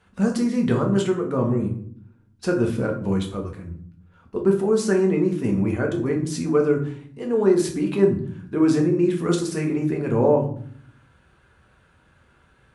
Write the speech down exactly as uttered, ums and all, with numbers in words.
"That's easy done, Mister Montgomery," said the fat-voiced publican. "But before saying anything, we had to wait and see whether, in a way of speaking, there was any need for us to say anything at all."